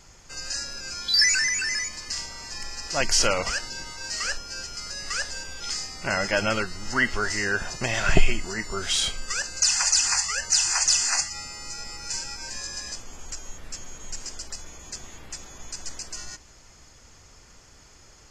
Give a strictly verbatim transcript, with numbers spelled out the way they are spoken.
Like so. Alright, we got another Reaper here. Man, I hate Reapers.